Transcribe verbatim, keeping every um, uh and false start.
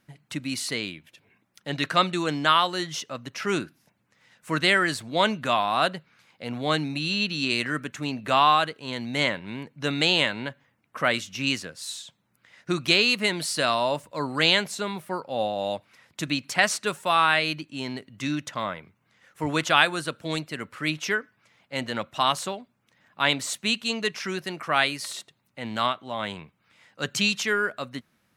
to be saved and to come to a knowledge of the truth. For there is one God and one mediator between God and men, the man, Christ Jesus, who gave himself a ransom for all to be testified in due time, for which I was appointed a preacher and an apostle. I am speaking the truth in Christ and not lying, a teacher of the